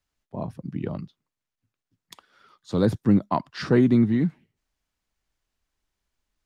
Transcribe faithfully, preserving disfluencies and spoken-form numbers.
Above and beyond. So let's bring up TradingView.